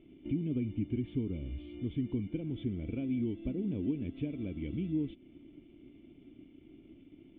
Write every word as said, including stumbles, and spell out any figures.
De una a veintitrés horas nos encontramos en la radio para una buena charla de amigos